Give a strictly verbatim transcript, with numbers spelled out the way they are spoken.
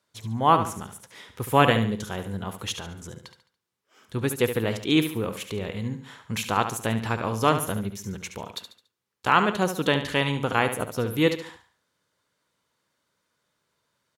morgens machst, bevor deine Mitreisenden aufgestanden sind. Du bist ja vielleicht eh Frühaufsteherin und startest deinen Tag auch sonst am liebsten mit Sport. Damit hast du dein Training bereits absolviert